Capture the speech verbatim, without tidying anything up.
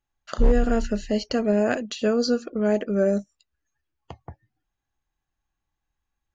Früherer Verfechter war Joseph Wright Worth.